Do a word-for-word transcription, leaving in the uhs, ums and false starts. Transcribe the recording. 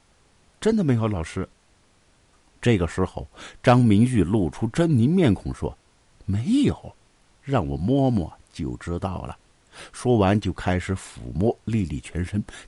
真的没有，老师。这个时候，张明玉露出狰狞面孔说：“没有，让我摸摸就知道了。”说完就开始抚摸丽丽全身，